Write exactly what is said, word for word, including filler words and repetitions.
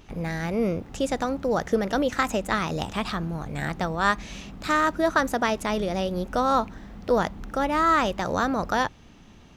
นั้นที่จะต้องตรวจคือมันก็มีค่าใช้จ่ายแหละถ้าทำหมอนะแต่ว่าถ้าเพื่อความสบายใจหรืออะไรอย่างนี้ก็ตรวจก็ได้แต่ว่าหมอก็